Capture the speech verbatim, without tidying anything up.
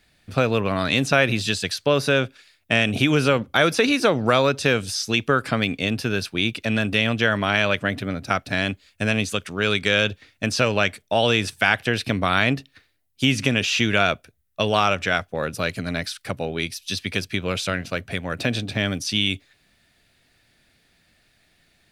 Play a little bit on the inside. He's just explosive. And he was a, I would say he's a relative sleeper coming into this week. And then Daniel Jeremiah like ranked him in the top ten. And then he's looked really good. And so like all these factors combined, he's going to shoot up a lot of draft boards like in the next couple of weeks, just because people are starting to like pay more attention to him and see